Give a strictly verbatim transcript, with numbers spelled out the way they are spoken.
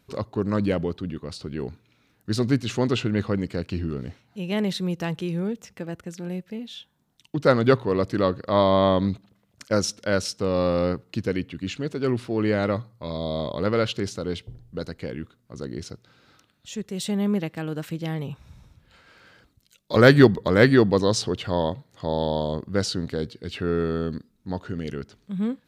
akkor nagyjából tudjuk azt, hogy jó. Viszont itt is fontos, hogy még hagyni kell kihűlni. Igen, és miután kihűlt, következő lépés? Utána gyakorlatilag a, ezt, ezt a, kiterítjük ismét egy alufóliára, a, a leveles tésztára, és betekerjük az egészet. Sütésénél mire kell odafigyelni? A legjobb, a legjobb az az, hogyha ha veszünk egy, egy hő, maghőmérőt, uh-huh.